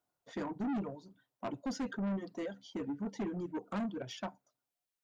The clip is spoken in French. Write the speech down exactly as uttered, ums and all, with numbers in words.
fait en deux mille onze par le Conseil communautaire qui avait voté le niveau un de la charte.